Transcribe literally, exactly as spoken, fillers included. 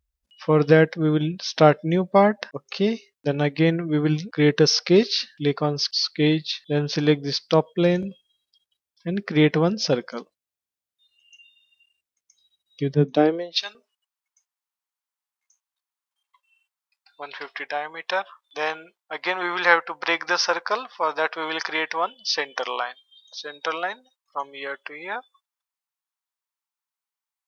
For that we will start new part. Okay, then again we will create a sketch. Click on sketch, then select this top plane and create one circle. Give the dimension one hundred fifty diameter. Then again we will have to break the circle. For that we will create one center line. Center line from here to here.